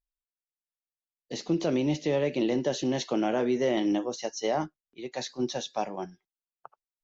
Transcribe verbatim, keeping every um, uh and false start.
Hezkuntza Ministerioarekin lehentasunezko norabideen negoziatzea, irakaskuntza esparruan.